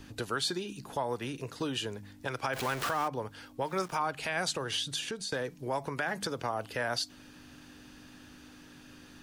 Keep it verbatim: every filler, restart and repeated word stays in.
Diversity, equality, inclusion, and the pipeline problem. Welcome to the podcast, or I should say, welcome back to the podcast.